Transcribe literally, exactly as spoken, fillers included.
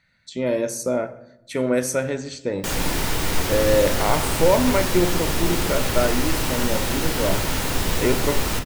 Tinha essa, tinham essa resistência. É, a forma que eu procuro tratar isso na minha vida, Eduardo, eu procuro